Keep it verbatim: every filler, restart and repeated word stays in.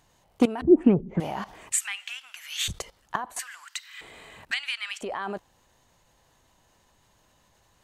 Die machen es nicht schwer. Das ist mein Gegengewicht. Absolut. Wenn wir nämlich die Arme